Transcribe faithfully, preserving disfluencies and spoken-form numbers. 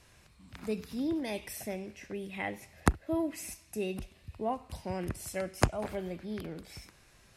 The G-Mex Century has hosted rock concerts over the years.